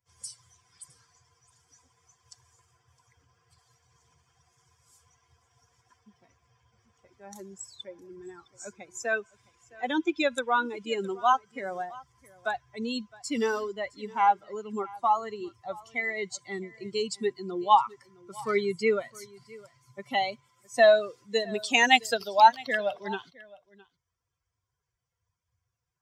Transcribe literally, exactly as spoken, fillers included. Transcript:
Go ahead and straighten them out. Okay, so I don't think you have the wrong idea in the walk pirouette, but I need to know that you have a little more quality of carriage and engagement in the walk before you do it. Okay, so the mechanics of the walk pirouette were not